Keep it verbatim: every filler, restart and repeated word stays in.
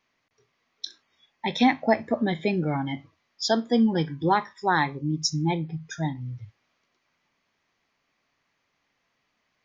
I can't quite put my finger on it. Something like Black Flag meets Neg Trend.